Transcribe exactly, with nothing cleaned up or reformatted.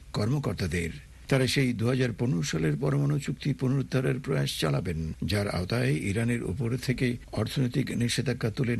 কর্মকর্তাদের। তারা সেই দু হাজার পনেরো সালের পরমাণু চুক্তি পুনরুদ্ধারের প্রয়াস চালাবেন, যার আওতায় ইরানের উপর থেকে অর্থনৈতিক নিষেধাজ্ঞা তুলে